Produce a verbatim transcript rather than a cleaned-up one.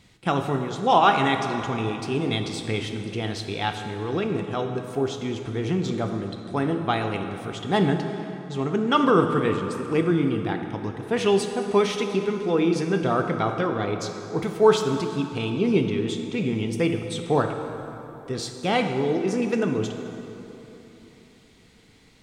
California's law, enacted in twenty eighteen in anticipation of the Janus v. AFSCME ruling that held that forced dues provisions in government employment violated the First Amendment, is one of a number of provisions that labor union-backed public officials have pushed to keep employees in the dark about their rights or to force them to keep paying union dues to unions they don't support. This gag rule isn't even the most